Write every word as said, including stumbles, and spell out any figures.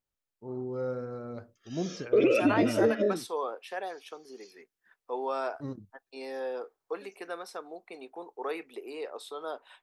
و... وممتع بس انا عايز اسالك بس، هو شارع الشانزليزيه هو م. يعني قول لي كده مثلا ممكن يكون قريب لايه؟ اصل انا